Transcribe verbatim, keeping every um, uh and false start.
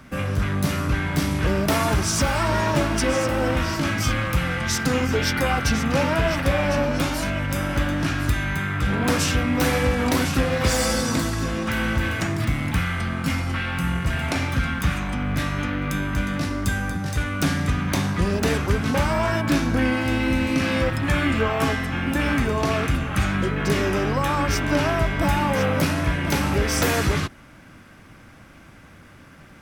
And all the scientists stood there scratching their heads, wishing they were dead. And it reminded me of New York, New York, the day they lost their power. They said that